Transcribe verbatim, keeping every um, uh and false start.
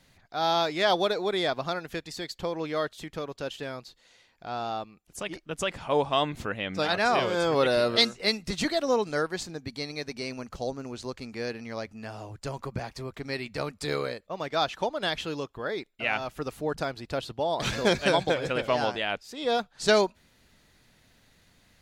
Uh, yeah. What what do you have? one hundred fifty-six total yards, two total touchdowns. Um, it's like that's like ho hum for him. Like, I know, yeah, whatever. And and did you get a little nervous in the beginning of the game when Coleman was looking good, and you're like, no, don't go back to a committee, don't do it. Oh my gosh, Coleman actually looked great. Yeah. Uh, for the four times he touched the ball until he fumbled. until he fumbled, yeah. yeah. See ya. So